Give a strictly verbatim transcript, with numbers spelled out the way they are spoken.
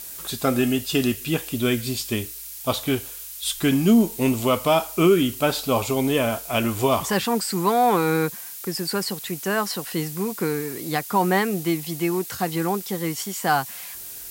C'est un des métiers les pires qui doit exister. Parce que ce que nous, on ne voit pas, eux, ils passent leur journée à, à le voir. Sachant que souvent, euh, que ce soit sur Twitter, sur Facebook, il euh, y a quand même des vidéos très violentes qui réussissent à,